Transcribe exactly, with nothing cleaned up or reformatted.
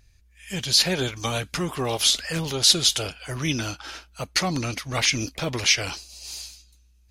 It is headed by Prokhorov's elder sister, Irina, a prominent Russian publisher.